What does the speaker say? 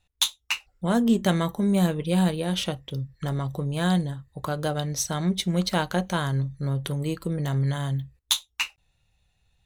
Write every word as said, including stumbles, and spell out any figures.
Wagita makumi abiri ahari ashatu na makumi ana okagabanisamu kimwe kya kataano notunga ikumi na munana.